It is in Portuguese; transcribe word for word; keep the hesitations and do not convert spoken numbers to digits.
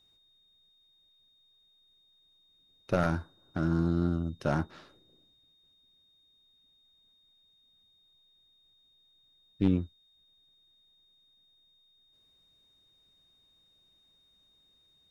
Tá. Ah, tá. Sim.